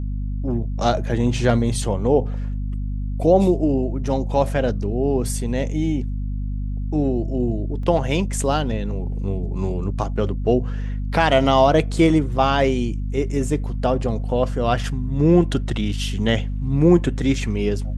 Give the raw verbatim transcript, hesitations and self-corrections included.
o, a, que a gente já mencionou, como o, o John Coffey era doce, né? E o, o, o Tom Hanks lá, né? No, no, no, no papel do Paul. Cara, na hora que ele vai executar o John Coffey, eu acho muito triste, né? Muito triste mesmo.